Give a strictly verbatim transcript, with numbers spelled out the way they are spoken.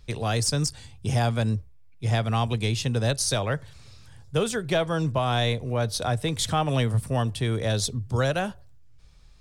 license, you have an you have an obligation to that seller. Those are governed by what's I think is commonly referred to as BRETA.